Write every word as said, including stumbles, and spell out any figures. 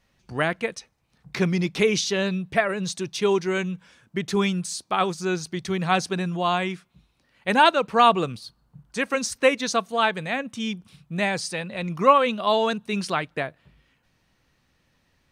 bracket, communication, parents to children, between spouses, between husband and wife, and other problems, different stages of life, and empty nest, and, and growing old, and things like that.